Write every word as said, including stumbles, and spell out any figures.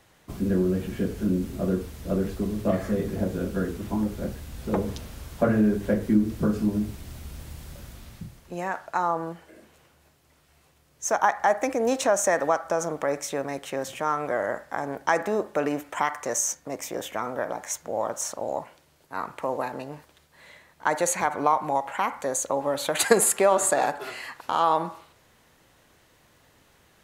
in their relationships and other other schools of thought say it has a very profound effect. So how did it affect you personally? Yeah, um, so I, I think Nietzsche said what doesn't break you makes you stronger, and I do believe practice makes you stronger, like sports or um, programming. I just have a lot more practice over a certain skill set. Um,